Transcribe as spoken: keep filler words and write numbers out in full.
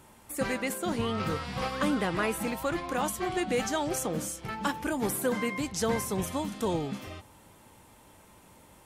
Seu bebê sorrindo, ainda mais se ele for o próximo bebê Johnson's. A promoção Bebê Johnson's voltou.